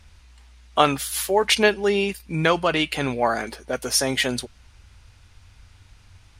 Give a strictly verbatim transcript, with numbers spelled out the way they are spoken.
Unfortunately, nobody can warrant that the sanctions